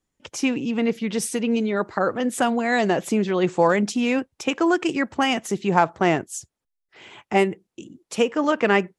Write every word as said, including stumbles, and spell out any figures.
to, even if you're just sitting in your apartment somewhere and that seems really foreign to you, take a look at your plants if you have plants. And take a look, and I